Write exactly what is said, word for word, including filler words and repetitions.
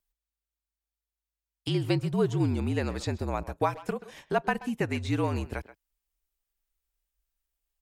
Il ventidue giugno millenovecentonovantaquattro la partita dei gironi tra